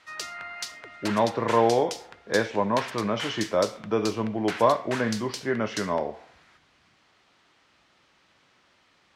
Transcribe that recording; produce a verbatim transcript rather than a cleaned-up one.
Una altra raó és la nostra necessitat de desenvolupar una indústria nacional.